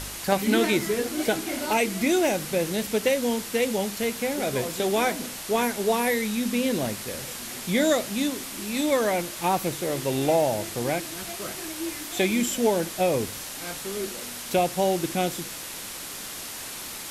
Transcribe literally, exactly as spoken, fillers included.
Tough noogies. So, I do have business, but they won't. They won't take care of it. So why, why, why are you being like this? You're a, you you are an officer of the law, correct? That's correct. So you swore an oath. Absolutely. To uphold the Constitution.